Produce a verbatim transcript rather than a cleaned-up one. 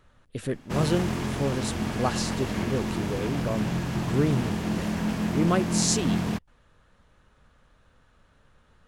If it wasn't for this blasted Milky Way gone green, we might see